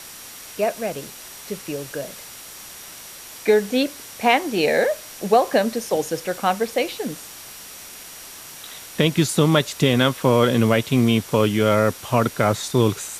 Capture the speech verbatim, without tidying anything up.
Get ready to feel good. Gurdeep Pandya, welcome to Soul Sister Conversations. Thank you so much, Dana, for inviting me for your podcast, Soul